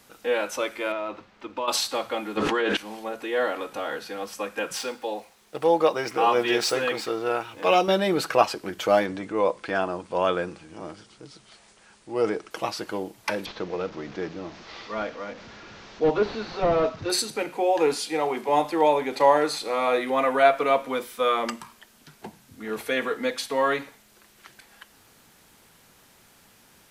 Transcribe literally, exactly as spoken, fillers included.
Yeah, it's like uh, the, the bus stuck under the bridge. We'll let the air out of the tires. You know, it's like that simple. They've all got these little idiosyncrasies, yeah. yeah. But I mean, he was classically trained. He grew up piano, violin. You know, it's, it's really classical edge to whatever he did. You know. Right, right. Well, this is uh, this has been cool. There's, you know, we've gone through all the guitars. Uh, you want to wrap it up with um, your favorite Mick story?